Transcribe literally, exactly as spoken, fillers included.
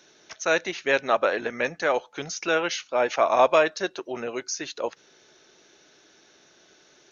Gleichzeitig werden aber Elemente auch künstlerisch frei verarbeitet, ohne Rücksicht auf